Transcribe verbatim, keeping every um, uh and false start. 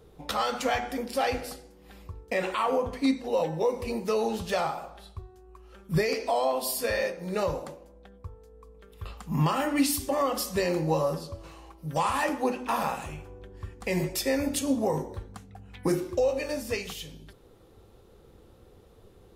contracting sites, and our people are working those jobs. They all said no. My response then was, why would I intend to work with organizations